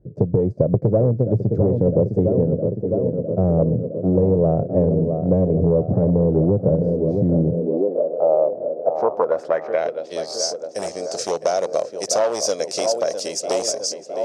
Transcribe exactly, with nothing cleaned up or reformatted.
to base that, because I don't think the situation of us taking um, Layla and Manny, who are primarily with us, to um, interpret us like that is anything to feel bad about. It's always on a case-by-case basis.